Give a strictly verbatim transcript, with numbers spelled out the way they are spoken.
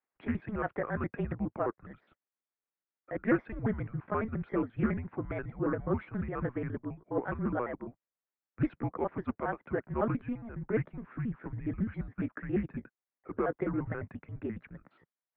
chasing after unattainable partners, addressing women who find themselves yearning for men who are emotionally unavailable or unreliable. This book offers a path to acknowledging and breaking free from the illusions they've created about their romantic engagements.